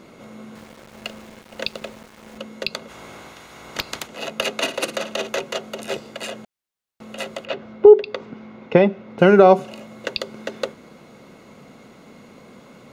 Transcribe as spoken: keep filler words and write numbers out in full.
Boop. Okay, turn it off.